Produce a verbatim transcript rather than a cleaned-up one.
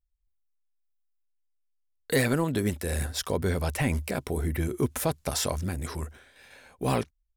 Även om du inte ska behöva tänka på hur du uppfattas av människor och allt